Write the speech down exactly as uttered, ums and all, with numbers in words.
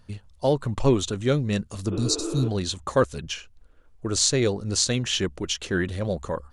all composed of young men of the best families of Carthage, were to sail in the same ship which carried Hamilcar.